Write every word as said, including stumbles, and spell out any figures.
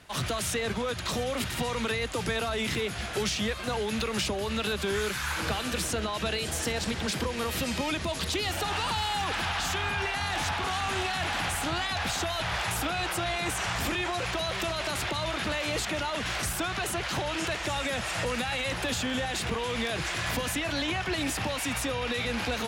Macht das sehr gut, kurvt vor dem Reto Bereiche und schiebt ihn unter dem Schoner durch. Gandersen aber jetzt zuerst mit dem Sprunger auf den Bullibock, schießt auf Goal! Julien Sprunger, Slapshot, zwei zu eins, Fribourg-Gotteron. Das Powerplay ist genau sieben Sekunden gegangen und dann hat Julien Sprunger von seiner Lieblingsposition eigentlich